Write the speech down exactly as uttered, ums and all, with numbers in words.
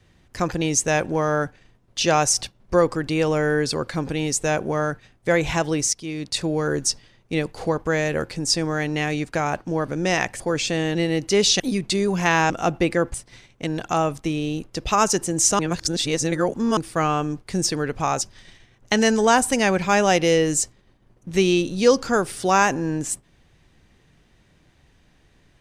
companies that were just broker-dealers or companies that were very heavily skewed towards, you know, corporate or consumer, and now you've got more of a mix portion. In addition, you do have a bigger in of the deposits in some she is integral from consumer deposits. And then the last thing I would highlight is the yield curve flattens.